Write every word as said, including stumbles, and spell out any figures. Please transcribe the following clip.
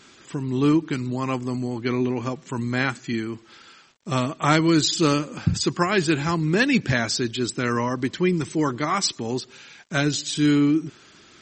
from Luke, and one of them will get a little help from Matthew. Uh, I was uh, surprised at how many passages there are between the four Gospels as to